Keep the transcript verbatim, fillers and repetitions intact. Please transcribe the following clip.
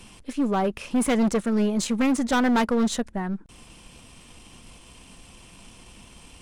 If you like, he said indifferently, and she ran to John and Michael and shook them.